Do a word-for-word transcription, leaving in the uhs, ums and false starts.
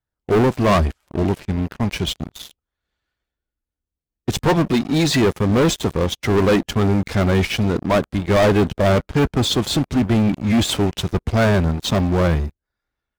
all of life, all of human consciousness. It's probably easier for most of us to relate to an incarnation that might be guided by a purpose of simply being useful to the plan in some way.